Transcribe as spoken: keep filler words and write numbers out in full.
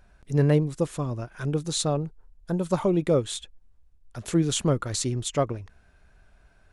In the name of the Father, and of the Son, and of the Holy Ghost. And through the smoke I see him struggling.